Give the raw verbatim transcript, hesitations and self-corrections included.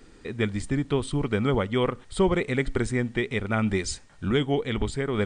del Distrito Sur de Nueva York sobre el expresidente Hernández. Luego, el vocero del